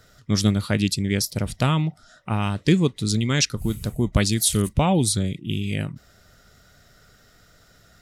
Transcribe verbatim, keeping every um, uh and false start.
нужно находить инвесторов там, а ты вот занимаешь какую-то такую позицию паузы и